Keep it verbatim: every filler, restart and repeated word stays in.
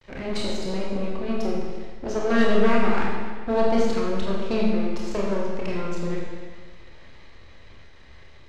anxious to make me acquainted, was a learned rabbi, who at this time taught Hebrew to several of the gownsmen.